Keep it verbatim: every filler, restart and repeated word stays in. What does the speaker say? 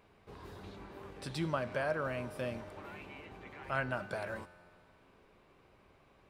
to do my batarang thing. Or not batarang.